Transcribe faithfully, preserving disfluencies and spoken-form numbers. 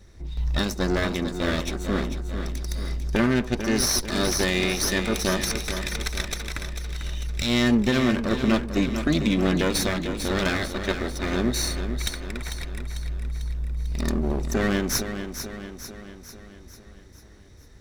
as the login for at your phone. But I'm going to put this as a sample test. And then I'm going to open up the preview window so I can fill it out a couple of times. And we'll throw in